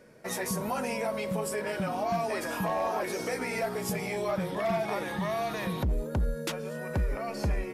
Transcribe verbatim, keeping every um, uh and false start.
Chasing money got me posted in the hallways. Hallways, baby, I can take you out and ride it.